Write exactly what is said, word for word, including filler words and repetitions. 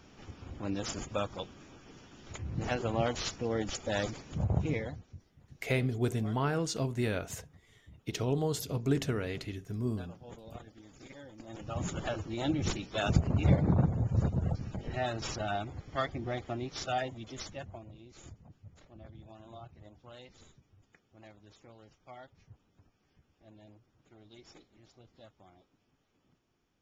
when this is buckled. It has a large storage bag here. Came within miles of the Earth. It almost obliterated the moon. That'll hold a lot of you here, and then it also has the underseat basket here. It has uh, park and brake on each side. You just step on these whenever you want to lock it in place, whenever the stroller is parked, and then to release it, you just lift up on it.